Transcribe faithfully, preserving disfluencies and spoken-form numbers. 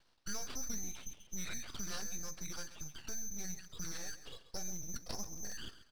L'orthophonie, une juste là d'une intégration familiale scolaire en milieu ordinaire.